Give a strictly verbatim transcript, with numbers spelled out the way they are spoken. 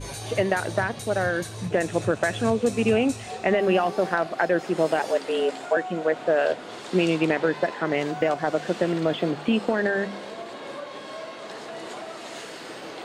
And that that's what our dental professionals would be doing. And then we also have other people that would be working with the community members that come in. They'll have a cook and mush and tea corner.